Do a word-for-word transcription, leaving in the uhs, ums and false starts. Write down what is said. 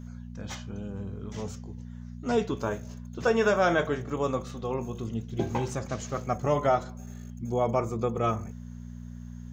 też wosku. No i tutaj. Tutaj nie dawałem jakoś grubo noksudolu, bo tu w niektórych miejscach, na przykład na progach, była bardzo dobra